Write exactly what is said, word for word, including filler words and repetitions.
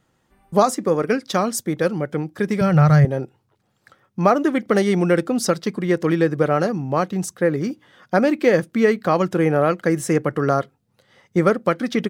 வாசிப்பவர்கள் Charles Peter மற்றும் கிருத்திகா நாராயணன். மருந்து விற்பனையை முன்னெடுக்கும் சர்ச்சைக்குரிய தொழிலதிபரான மார்டின் ஸ்க்ரெலி அமெரிக்க எஃப் பி ஐ காவல்துறையினரால் கைது செய்யப்பட்டுள்ளார். இவர் பற்றுச்சீட்டு